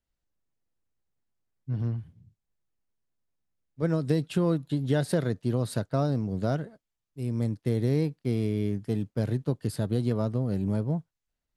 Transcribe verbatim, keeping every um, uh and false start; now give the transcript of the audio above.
Ujú. Bueno, de hecho, y- ya se retiró, se acaba de mudar y me enteré que del perrito que se había llevado, el nuevo.